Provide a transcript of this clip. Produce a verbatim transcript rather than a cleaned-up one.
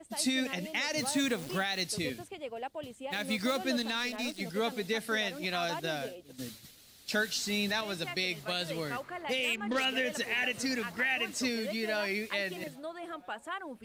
An attitude of gratitude. Now, if you grew up in the nineties, you grew up a different, you know, the, the church scene, that was a big buzzword. Hey, brother, it's an attitude of gratitude, you know. And, and